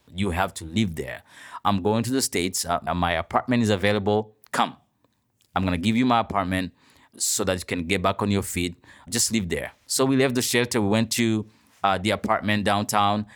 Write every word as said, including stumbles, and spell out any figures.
You have to live there. I'm going to the States. Uh, my apartment is available. Come. I'm going to give you my apartment so that you can get back on your feet. Just live there. So we left the shelter. We went to uh, the apartment downtown.